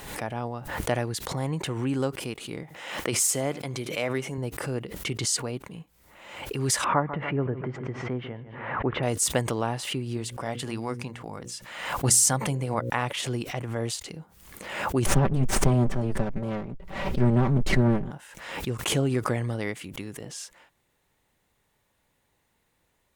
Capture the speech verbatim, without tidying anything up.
Carawa, that I was planning to relocate here. They said and did everything they could to dissuade me. It was hard to feel that this decision, which I had spent the last few years gradually working towards, was something they were actually adverse to. We thought you'd stay until you got married. You're not mature enough. You'll kill your grandmother if you do this.